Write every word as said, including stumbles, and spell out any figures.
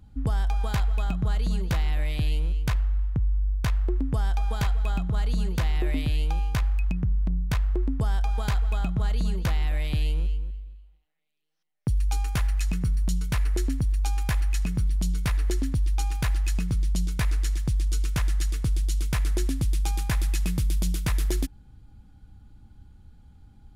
What, what, what, what are you wearing? What, what, what, what are you wearing? What, what, what, what are you wearing?